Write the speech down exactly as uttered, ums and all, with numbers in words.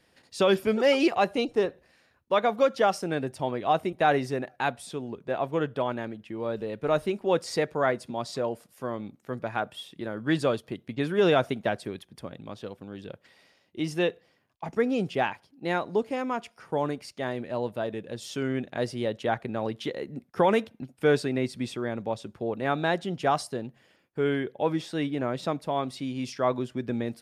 So for me, I think that, like, I've got Justin and Atomic. I think that is an absolute, I've got a dynamic duo there. But I think what separates myself from, from perhaps, you know, Rizzo's pick, because really I think that's who it's between, myself and Rizzo, is that I bring in Jack. Now, look how much Chronic's game elevated as soon as he had Jack and Nully. J- Chronic, firstly, needs to be surrounded by support. Now, imagine Justin, who obviously, you know, sometimes he, he struggles with the mental